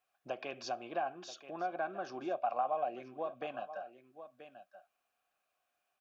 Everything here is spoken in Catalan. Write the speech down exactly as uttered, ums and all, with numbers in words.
D'aquests emigrants, una gran majoria parlava la llengua vèneta.